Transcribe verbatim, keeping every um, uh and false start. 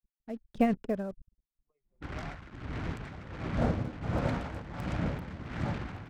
I can't get up.